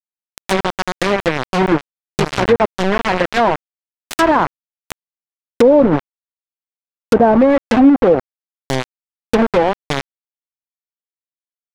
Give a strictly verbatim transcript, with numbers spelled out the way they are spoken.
자료가 변경하려면 사람, 돈, 그 다음에 정보, 정보,